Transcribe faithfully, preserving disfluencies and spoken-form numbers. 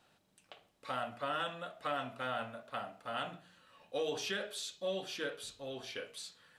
Pan, pan, pan, pan, pan, pan. All ships, all ships, all ships.